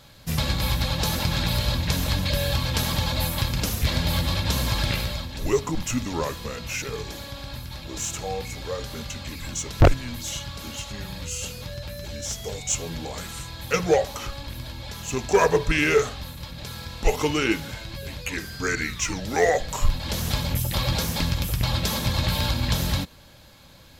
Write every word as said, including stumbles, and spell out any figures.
Welcome to the Rockman Show. It's time for Rockman to give his opinions, his views, and his thoughts on life and rock. So grab a beer, buckle in, and get ready to rock.